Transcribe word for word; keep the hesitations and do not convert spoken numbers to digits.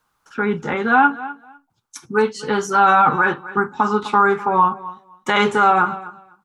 three data, which is a re repository for data